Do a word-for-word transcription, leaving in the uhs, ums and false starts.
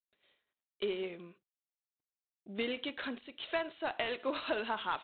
øh, hvilke konsekvenser alkohol har haft